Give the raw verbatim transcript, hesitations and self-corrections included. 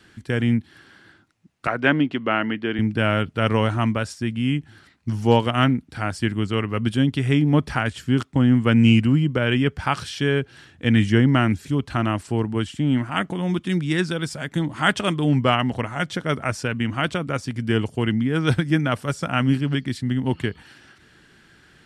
ترین قدمی که برمی‌داریم در در راه همبستگی واقعا تاثیرگذاره و به جای اینکه هی ما تشویق کنیم و نیرویی برای پخش انرژی منفی و تنفر باشیم، هر کدوم بتونیم یه ذره سعی کنیم هر چقدر به اون برمیخوره، هر چقدر عصبیم، هر چقدر دستی که دل خوریم، یه ذره یه نفس عمیقی بکشیم، بگیم اوکی